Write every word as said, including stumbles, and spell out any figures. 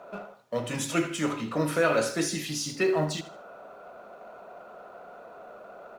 ont une structure qui confère la spécificité anti